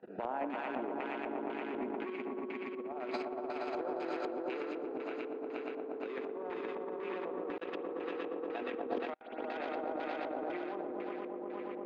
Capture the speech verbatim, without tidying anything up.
Divine